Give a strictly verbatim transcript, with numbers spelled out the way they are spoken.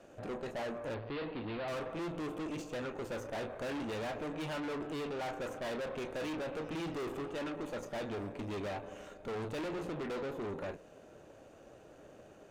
मित्रों के साथ शेयर कीजिएगा और प्लीज दोस्तों इस चैनल को सब्सक्राइब कर लीजिएगा, क्योंकि हम लोग एक लाख सब्सक्राइबर के करीब है। तो प्लीज दोस्तों चैनल को सब्सक्राइब जरूर कीजिएगा। तो चलिए दोस्तों वीडियो को शुरू कर